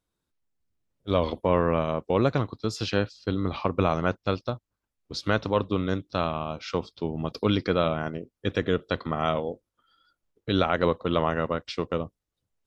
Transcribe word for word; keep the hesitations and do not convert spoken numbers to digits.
الأخبار آه، بقول لك أنا كنت لسه شايف فيلم الحرب العالمية التالتة، وسمعت برضو إن أنت شفته. ما تقول لي كده يعني إيه تجربتك معاه وإيه اللي عجبك وإيه اللي ما عجبكش وكده.